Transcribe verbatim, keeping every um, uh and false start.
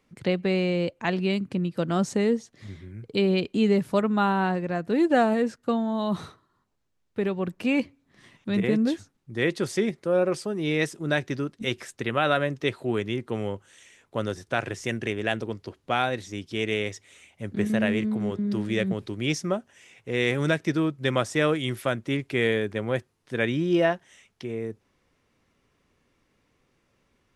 crepe alguien que ni conoces Ujú. eh, y de forma gratuita. Es como, ¿pero por qué? ¿Me De hecho, entiendes? de hecho, sí, toda la razón. Y es una actitud extremadamente juvenil, como cuando te estás recién revelando con tus padres y quieres empezar a ver como tu vida Mm, como tú misma. Eh, Es una actitud demasiado infantil que demostraría que